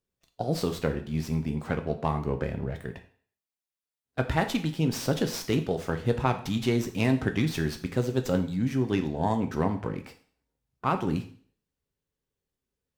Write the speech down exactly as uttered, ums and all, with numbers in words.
also started using the incredible Bongo Band record. Apache became such a staple for hip-hop D Js and producers because of its unusually long drum break. Oddly,